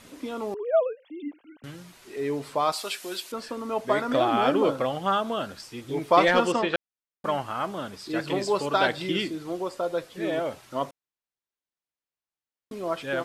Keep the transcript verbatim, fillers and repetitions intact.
Eu não... Eu faço as coisas pensando no meu pai e na minha mãe. Claro, é pra honrar, mano. Se enterra você já pra honrar, mano. Se já que eles vão gostar daqui, disso, eles vão gostar daqui. É, é uma... Eu acho é, que é